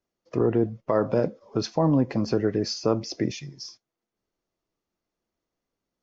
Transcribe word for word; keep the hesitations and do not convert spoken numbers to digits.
Throated barbet was formerly considered a subspecies.